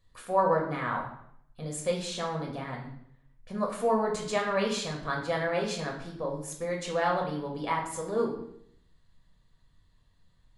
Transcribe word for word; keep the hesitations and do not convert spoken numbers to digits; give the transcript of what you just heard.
forward now, and his face shone again. Can look forward to generation upon generation of people whose spirituality will be absolute.